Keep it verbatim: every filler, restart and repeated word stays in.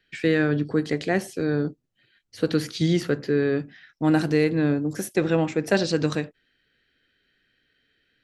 Je fais euh, du coup avec la classe, euh, soit au ski, soit euh, en Ardennes. euh, Donc ça, c'était vraiment chouette. Ça, j'adorais.